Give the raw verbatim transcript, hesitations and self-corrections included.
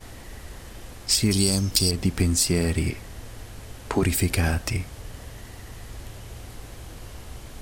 si riempie di pensieri purificati.